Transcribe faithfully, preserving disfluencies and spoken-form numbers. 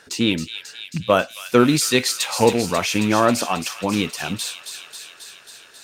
team, but thirty-six total rushing yards on twenty attempts.